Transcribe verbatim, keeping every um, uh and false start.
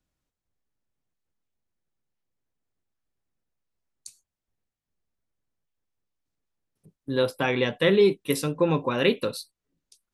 Los tagliatelle, que son como cuadritos.